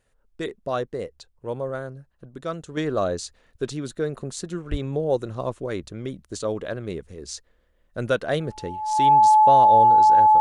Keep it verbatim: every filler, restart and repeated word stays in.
Bit by bit, Romoran had begun to realize that he was going considerably more than halfway to meet this old enemy of his, and that Amity seemed as far on as ever.